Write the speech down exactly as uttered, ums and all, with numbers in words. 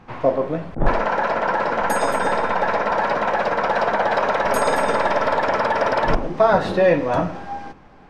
Probably. The power steering wheel